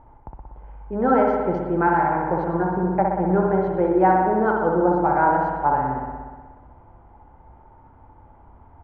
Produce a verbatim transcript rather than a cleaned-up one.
I no és que estimara gran cosa una finca que només veia una o dues vegades per any.